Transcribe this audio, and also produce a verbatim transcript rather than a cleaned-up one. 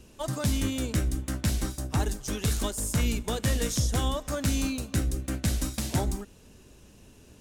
کنی هر جوری خواستی با دلش ها کنی